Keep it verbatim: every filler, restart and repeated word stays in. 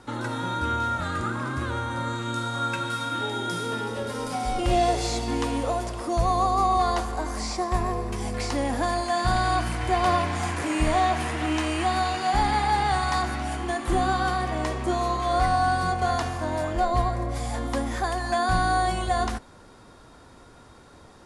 יש בי עוד כוח עכשיו, כשהלכת חייך לי ירח, נתן את אורו בחלון והלילה